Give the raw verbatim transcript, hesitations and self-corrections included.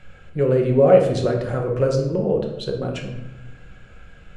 Your lady wife is like to have a pleasant lord, said Matcham.